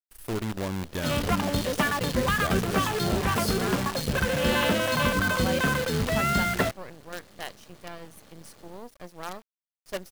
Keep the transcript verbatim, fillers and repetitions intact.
forty-one down. Like, talking about the important work that she does in schools as well. So I'm